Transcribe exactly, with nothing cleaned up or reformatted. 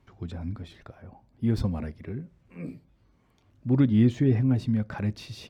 주고자 한 것일까요? 이어서 말하기를 무릇 예수의 행하시며 가르치신